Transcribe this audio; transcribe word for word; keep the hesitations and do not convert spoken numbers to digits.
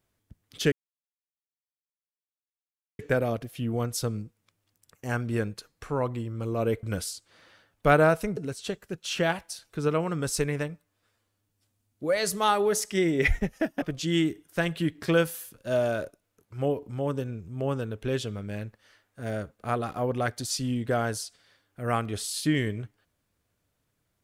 check that out if you want some ambient proggy melodicness. But I think let's check the chat because I don't want to miss anything. Where's my whiskey? But gee, thank you, Cliff. Uh, more more than more than a pleasure, my man. Uh, I I would like to see you guys around here soon.